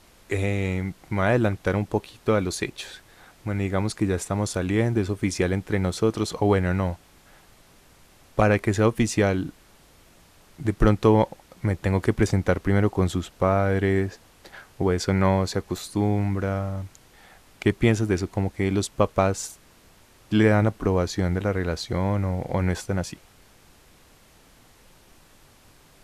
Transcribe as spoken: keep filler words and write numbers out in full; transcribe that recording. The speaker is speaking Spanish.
eh, me voy a adelantar un poquito a los hechos. Bueno, digamos que ya estamos saliendo, es oficial entre nosotros, o bueno, no. Para que sea oficial, de pronto me tengo que presentar primero con sus padres, o eso no se acostumbra. ¿Qué piensas de eso? Como que los papás le dan aprobación de la relación o, o no están así.